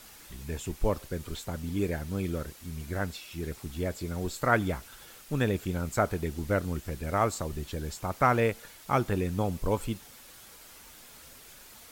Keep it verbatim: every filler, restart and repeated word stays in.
de suport pentru stabilirea noilor imigranți și refugiați în Australia, unele finanțate de guvernul federal sau de cele statale, altele non-profit,